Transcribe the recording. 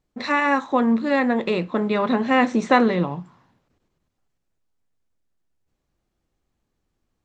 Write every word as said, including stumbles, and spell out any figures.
ฆ่าคนเพื่อนางเอกคนเดียวทั้งห้าซีซั่นเลยเหรอ